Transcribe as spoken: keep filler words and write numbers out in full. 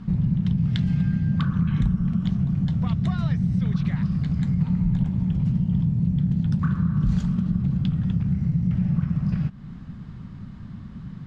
Попалась, сучка!